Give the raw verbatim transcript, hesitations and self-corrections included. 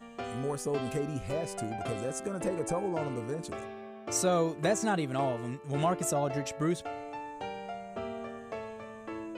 more so than K D has to, because that's going to take a toll on him eventually. So that's not even all of them. Well, Marcus Aldridge, Bruce